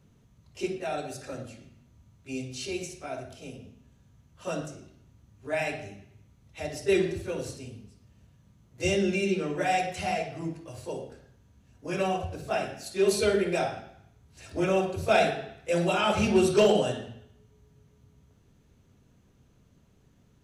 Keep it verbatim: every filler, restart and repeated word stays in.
kicked out of his country, being chased by the king, hunted, ragged, had to stay with the Philistines, then leading a ragtag group of folk, went off to fight, still serving God, went off to fight, and while he was going,